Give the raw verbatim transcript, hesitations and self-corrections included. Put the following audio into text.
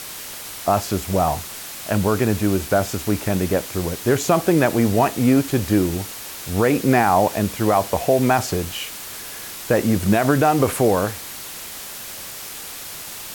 us as well. And we're going to do as best as we can to get through it. There's something that we want you to do right now and throughout the whole message that you've never done before.